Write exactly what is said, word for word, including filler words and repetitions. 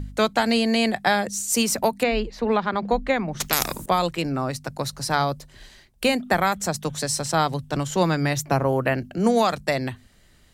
Tota niin, niin äh, siis okei, sullahan on kokemusta palkinnoista, koska sä oot kenttäratsastuksessa saavuttanut Suomen mestaruuden nuorten